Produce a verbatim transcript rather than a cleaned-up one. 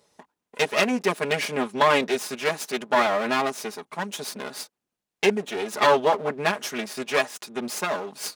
If any definition of mind is suggested by our analysis of consciousness, images are what would naturally suggest themselves.